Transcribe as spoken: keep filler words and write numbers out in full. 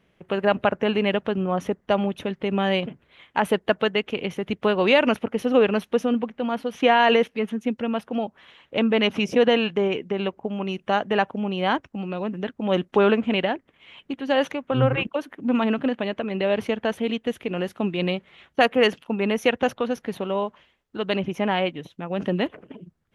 pues gran parte del dinero pues no acepta mucho el tema de, acepta pues de que este tipo de gobiernos, porque esos gobiernos pues son un poquito más sociales, piensan siempre más como en beneficio del, de, de lo comunita, de la comunidad, como me hago entender, como del pueblo en general. Y tú sabes que pues los Ujú. ricos, me imagino que en España también debe haber ciertas élites que no les conviene, o sea, que les conviene ciertas cosas que solo los benefician a ellos, ¿me hago entender?